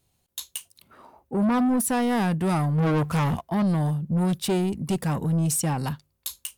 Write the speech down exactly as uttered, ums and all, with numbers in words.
Umaru Musa Yar'Adua nwụrụ ka ọ nọ n'oche dịka onyeisiala.